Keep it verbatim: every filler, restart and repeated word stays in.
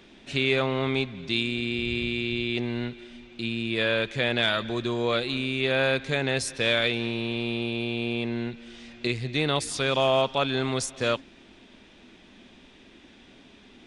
يوم الدين إياك نعبد وإياك نستعين اهدنا الصراط المستقيم